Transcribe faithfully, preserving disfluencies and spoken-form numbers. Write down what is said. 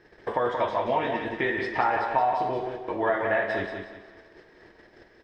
first, because I wanted it to fit as tight as possible, but where I could actually